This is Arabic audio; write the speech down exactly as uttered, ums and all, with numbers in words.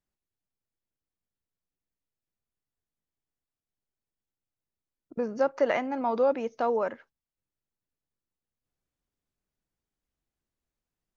بالظبط، لان الموضوع بيتطور.